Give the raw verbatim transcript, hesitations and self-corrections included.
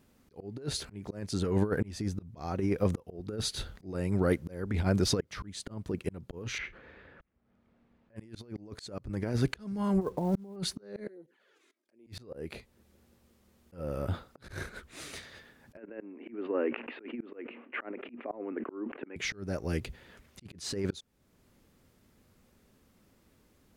oldest, and he glances over and he sees the body of the oldest laying right there behind this like tree stump, like in a bush. And he just like looks up, and the guy's like, "Come on, we're almost there." And he's like, "Uh." And then he was like, so he was like trying to keep following the group to make sure that like he could save his.